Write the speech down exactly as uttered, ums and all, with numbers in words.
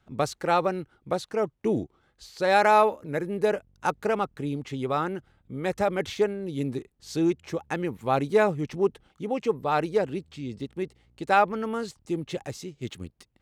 بسکرٛاون Bhaskara two, سیاراو Narendra اکرم کریم چھِ یِوان میتھامیٹشن یِہنٛدِ سۭتۍ چھُ أمۍ واریاہ ہیوٚچھمُت یِمو چھِ واریاہ رٕتۍ چیٖز دِتمٕتۍ کتابن منٛز تِم چھِ اسہِ ہیٚچھمٕتۍ۔